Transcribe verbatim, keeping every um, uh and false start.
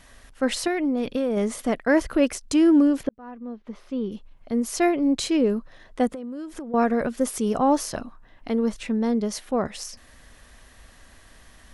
For certain it is that earthquakes do move the bottom of the sea, and certain, too, that they move the water of the sea also, and with tremendous force.